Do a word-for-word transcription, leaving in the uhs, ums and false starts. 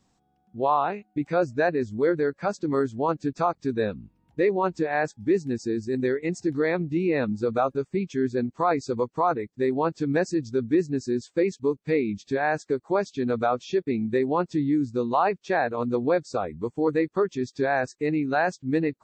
Why? Because that is where their customers want to talk to them. They want to ask businesses in their Instagram D Ms about the features and price of a product. They want to message the business's Facebook page to ask a question about shipping. They want to use the live chat on the website before they purchase to ask any last-minute